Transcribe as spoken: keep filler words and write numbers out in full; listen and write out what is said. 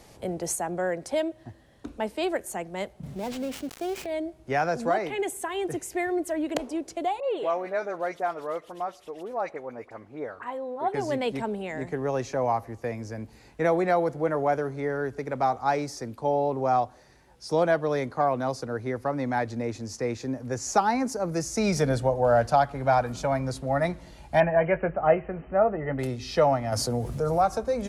in December. And Tim, my favorite segment, Imagination Station. Yeah, that's right. What kind of science experiments are you going to do today? Well, we know they're right down the road from us, but we like it when they come here. I love it when you, they you, come here. You can really show off your things. And, you know, we know with winter weather here, thinking about ice and cold, well, Sloan Eberly and Carl Nelson are here from the Imagination Station. The science of the season is what we're uh, talking about and showing this morning. And I guess it's ice and snow that you're going to be showing us. And there's lots of things.